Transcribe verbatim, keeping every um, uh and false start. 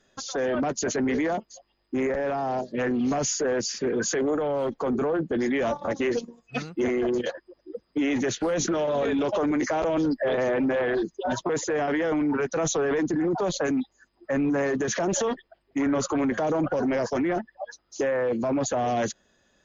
eh, matches en mi vida y era el más eh, seguro control de mi vida aquí. Y, y después lo, lo comunicaron, eh, en el, después eh, había un retraso de veinte minutos en, en el descanso y nos comunicaron por megafonía que vamos a